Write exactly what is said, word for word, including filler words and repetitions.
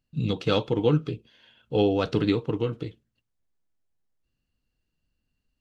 noqueado por golpe o aturdido por golpe.